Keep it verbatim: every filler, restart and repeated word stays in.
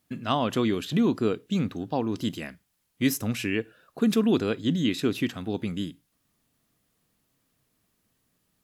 南澳洲有十六个病毒暴露地点。与此同时，昆州录得一例社区传播病例。